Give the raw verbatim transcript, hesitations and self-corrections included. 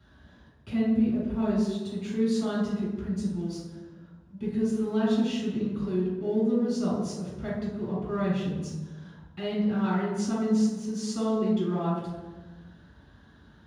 can be opposed to true scientific principles, because the latter should include all the results of practical operations, and are in some instances solely derived